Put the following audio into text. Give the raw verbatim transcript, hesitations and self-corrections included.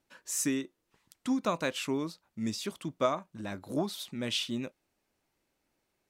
C'est tout un tas de choses, mais surtout pas la grosse machine